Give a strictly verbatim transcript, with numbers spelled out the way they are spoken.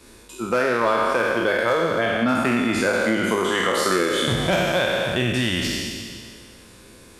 They arrive safely back home, and nothing is as beautiful as reconciliation. Indeed.